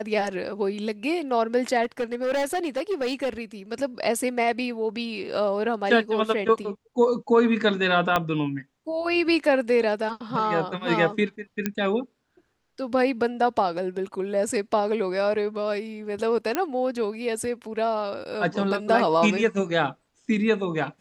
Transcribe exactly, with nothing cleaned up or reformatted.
यार वही लग गए नॉर्मल चैट करने में। और ऐसा नहीं था कि वही कर रही थी, मतलब ऐसे मैं भी वो भी अ, और अच्छा हमारी एक अच्छा, और मतलब फ्रेंड जो थी। को, कोई भी कर दे रहा था आप दोनों में? कोई भी कर दे रहा था, समझ गया हाँ समझ गया, हाँ। फिर फिर फिर क्या हुआ? तो भाई बंदा पागल, बिल्कुल ऐसे पागल हो गया। अरे भाई मतलब होता है ना, मौज होगी ऐसे पूरा, अ, अच्छा, मतलब बंदा लाइक हवा में। सीरियस हो गया, सीरियस हो गया।